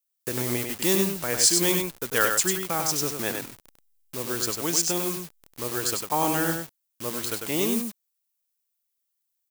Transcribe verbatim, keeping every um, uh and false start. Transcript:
then we may begin by assuming that there are three classes of men: lovers of wisdom, lovers of honor, lovers of gain.